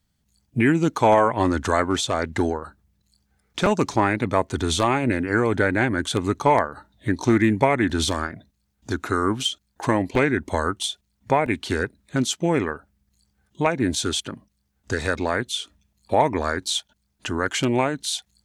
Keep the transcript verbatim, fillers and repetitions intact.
Near the car on the driver's side door. Tell the client about the design and aerodynamics of the car, including body design, the curves, chrome-plated parts, body kit, and spoiler, lighting system, the headlights, fog lights, direction lights,